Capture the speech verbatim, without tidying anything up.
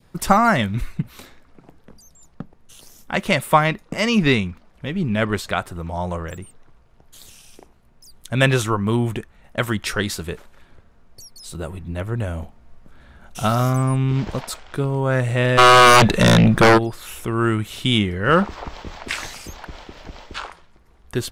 time. I can't find anything. Maybe Nebris got to them all already. And then just removed every trace of it. So that we'd never know. Um, let's go ahead and go through here. This